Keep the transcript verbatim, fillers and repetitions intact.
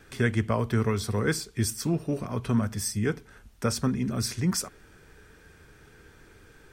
Der gebaute Rolls-Royce ist so hochautomatisiert, dass man ihn als Links